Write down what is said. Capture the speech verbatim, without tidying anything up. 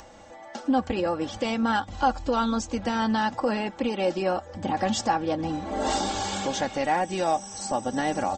No prije ovih tema, aktualnosti dana koje je priredio Dragan Štavljanin. Slušate radio Slobodna Evropa.